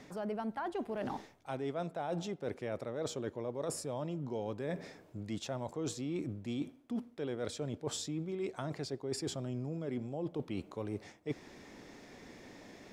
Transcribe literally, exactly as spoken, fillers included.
Ha dei vantaggi oppure no? Ha dei vantaggi perché attraverso le collaborazioni gode, diciamo così, di tutte le versioni possibili, anche se questi sono in numeri molto piccoli. E